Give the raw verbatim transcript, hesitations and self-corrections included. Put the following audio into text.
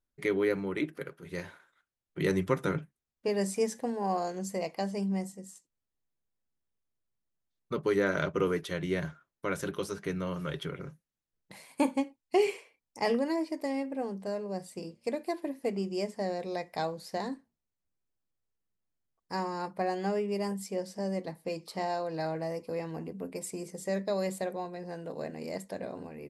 que voy a morir, pero pues ya, pues ya no importa, ¿verdad? Pero sí es como, no sé, de acá a seis meses. No, pues ya aprovecharía para hacer cosas que no, no he hecho, ¿verdad? Alguna vez yo también me he preguntado algo así. Creo que preferiría saber la causa, ah, para no vivir ansiosa de la fecha o la hora de que voy a morir, porque si se acerca voy a estar como pensando, bueno, ya esta hora va a morir.